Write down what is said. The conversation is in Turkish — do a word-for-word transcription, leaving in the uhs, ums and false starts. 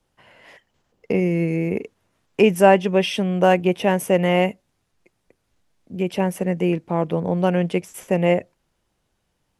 Ee, Eczacıbaşı'nda geçen sene, geçen sene değil pardon, ondan önceki sene